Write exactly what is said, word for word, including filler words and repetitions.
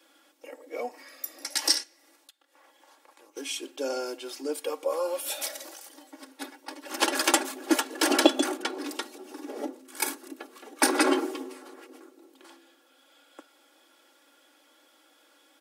There we go. Now this should uh, just lift up off.